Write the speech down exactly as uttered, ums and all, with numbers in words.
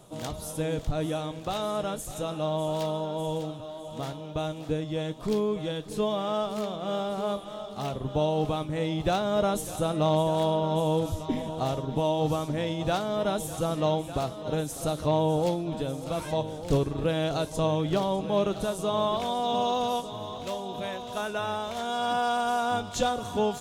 نفس پیامبر السلام من بنده کوی تو هم، اربابم حیدر السلام، اربابم حیدر السلام. بحر سخاوج وفا در عطایا مرتضی، لوح قلم چرخ